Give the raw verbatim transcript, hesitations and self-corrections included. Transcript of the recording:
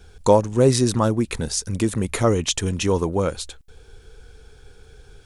God raises my weakness and gives me courage to endure the worst.